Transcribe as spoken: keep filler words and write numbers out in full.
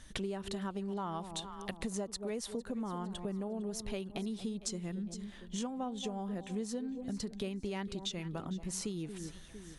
After having laughed at Cosette's graceful command when no one was paying any heed to him, Jean Valjean had risen and had gained the antechamber unperceived.